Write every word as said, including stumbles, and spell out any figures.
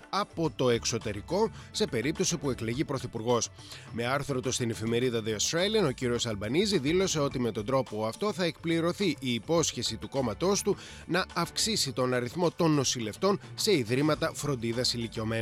από το εξωτερικό σε περίπτωση που εκλεγεί πρωθυπουργός. Με άρθρο του στην εφημερίδα The Australian, ο κύριος Αλμπανίζη δήλωσε ότι με τον τρόπο αυτό θα εκπληρωθεί η υπόσχεση του κόμματός του να αυξήσει τον αριθμό των νοσηλευτών σε ιδρύματα φροντίδας ηλικιωμένων.